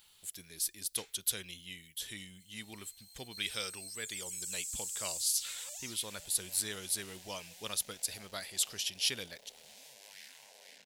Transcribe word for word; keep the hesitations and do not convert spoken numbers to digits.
in this is Doctor Tony Yude, who you will have probably heard already on the Nate podcasts. He was on episode zero zero one when I spoke to him about his Christian Schiller lecture.